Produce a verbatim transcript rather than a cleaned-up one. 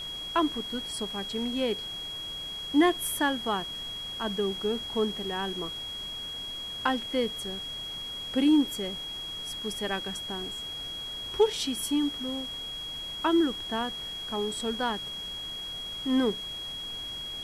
Am putut să o facem ieri. Ne-ați salvat, adăugă contele Alma. Alteță, prințe, spuse Ragastans, pur și simplu am luptat ca un soldat. Nu,